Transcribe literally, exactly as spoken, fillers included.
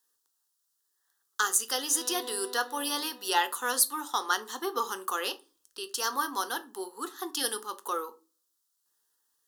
আজিকালি যেতিয়া দুয়োটা পৰিয়ালে বিয়াৰ খৰচবোৰ সমানভাৱে বহন কৰে, তেতিয়া মই মনত বহুত শান্তি অনুভৱ কৰোঁ।